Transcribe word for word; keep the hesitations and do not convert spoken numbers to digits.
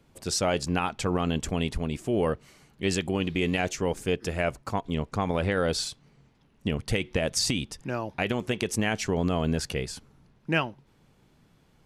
decides not to run in twenty twenty-four, is it going to be a natural fit to have, you know, Kamala Harris, you know, take that seat? No. I don't think it's natural, no, in this case. No.